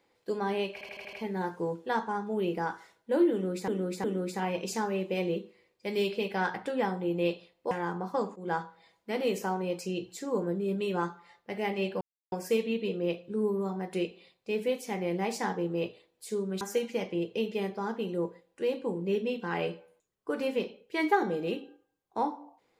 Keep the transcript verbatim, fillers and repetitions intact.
သူမရဲ့ခန္ဓာကိုယ်လှပမှုတွေကလုံးလူလူရှာလူရှာလူရှာရဲ့အရှောင်ရည်ပဲလေယနေ့ခေတ်ကအတူရောင်နေနဲ့ပေါ်တာမဟုတ်ဘူးလားညနေဆောင်တဲ့အထိချူကိုမမြင်မိပါပကံနေကုန်ဆေးပြီးပြီမဲ့လူရောမတွေ့ဒေးဗစ်ချန်နယ်လိုက်ရှာပြီးမဲ့ချူမစိတ်ဖြတ်ပြီးအိမ်ပြန်သွားပြီလို့တွေးပူနေမိပါတယ်ကိုဒေးဗစ်ပြန်ကြမယ်လေဩ